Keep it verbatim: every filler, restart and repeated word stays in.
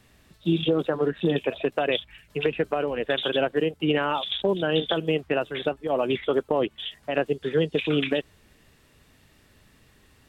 Tiglio siamo riusciti a intercettare invece Barone, sempre della Fiorentina. Fondamentalmente la società viola, visto che poi era semplicemente qui in